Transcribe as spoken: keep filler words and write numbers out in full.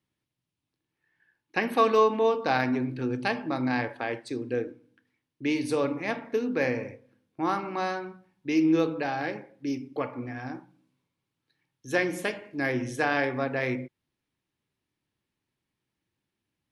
Thánh Phaolô mô tả những thử thách mà Ngài phải chịu đựng: bị dồn ép tứ bề, hoang mang, bị ngược đãi, bị quật ngã. Danh sách này dài và đầy